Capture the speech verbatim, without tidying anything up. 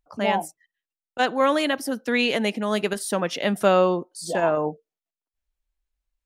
Clance. Yeah. But we're only in episode three and they can only give us so much info. So